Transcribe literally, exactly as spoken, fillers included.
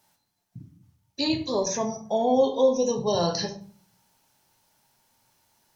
People from all over the world have